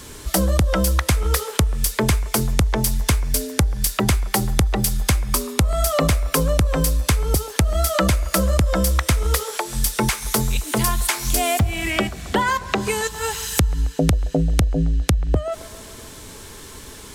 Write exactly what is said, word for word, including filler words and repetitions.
Intoxicated by you.